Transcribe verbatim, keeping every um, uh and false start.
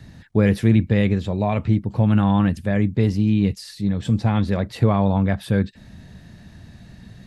where it's really big. There's a lot of people coming on. It's very busy. It's, you know, sometimes they're like two hour long episodes.